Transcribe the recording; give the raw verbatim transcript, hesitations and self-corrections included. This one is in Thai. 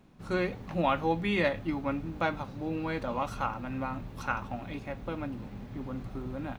คือหัวโทบี้อ่ะอยู่บนใบผักบุ้งไว้แต่ว่าขามันวางขาของไอ้แคปเปอร์มันอยู่อยู่บนพื้นอ่ะ